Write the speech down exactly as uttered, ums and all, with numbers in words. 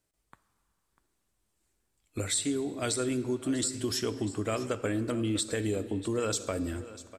L'Arxiu ha esdevingut una institució cultural depenent del Ministeri de Cultura d'Espanya.